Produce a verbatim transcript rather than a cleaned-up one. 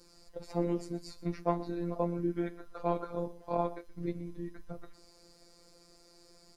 Das Handelsnetz umspannte den Raum Lübeck, Krakau, Prag, Venedig, Paris.